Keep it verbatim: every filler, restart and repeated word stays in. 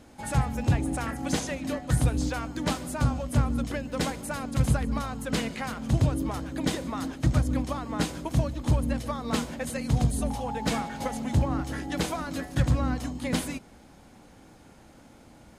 Times and nights, times for shade or for sunshine. Throughout time, all times have been the right time to recite mine to mankind. Who wants mine? Come get mine. You best combine mine before you cross that fine line and say who's so called inclined. Press rewind. You're fine if you're blind, you can't see.